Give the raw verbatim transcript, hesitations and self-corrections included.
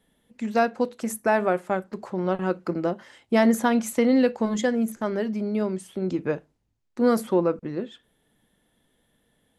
Güzel podcastler var farklı konular hakkında. Yani sanki seninle konuşan insanları dinliyormuşsun gibi. Bu nasıl olabilir?